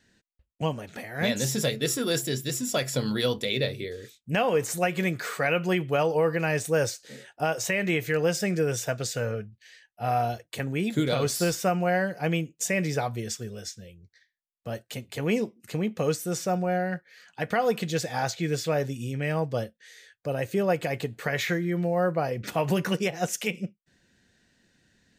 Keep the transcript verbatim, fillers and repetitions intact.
Well, my parents. Man, this is like this is list is this is like some real data here. No, it's like an incredibly well organized list. Uh, Sandy, if you're listening to this episode, uh, can we Kudos. post this somewhere? I mean, Sandy's obviously listening, but can can we can we post this somewhere? I probably could just ask you this via the email, but but I feel like I could pressure you more by publicly asking.